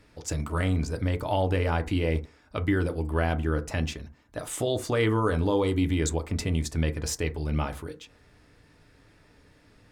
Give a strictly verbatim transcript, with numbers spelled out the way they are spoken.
and grains that make All Day I P A a beer that will grab your attention. That full flavor and low A B V is what continues to make it a staple in my fridge.